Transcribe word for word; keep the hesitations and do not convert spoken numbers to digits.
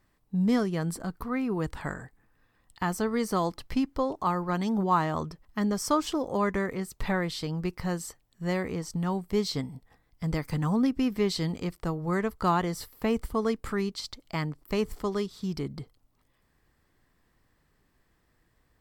Millions agree with her. As a result, people are running wild, and the social order is perishing because there is no vision. And there can only be vision if the Word of God is faithfully preached and faithfully heeded.